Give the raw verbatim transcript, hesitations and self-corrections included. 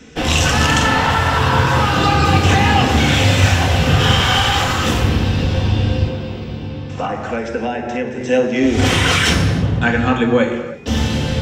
By Christ, have I a tale to tell you. I can hardly wait.